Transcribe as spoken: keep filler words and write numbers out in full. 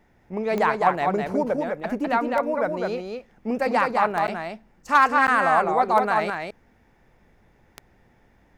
มึงจะอยากตอนไหนมึงพูดแบบนี้อาทิตย์ที่แล้วมึงก็พูดแบบนี้มึงจะอยากตอนไหนชาติหน้าเหรอหรือว่าตอนไหน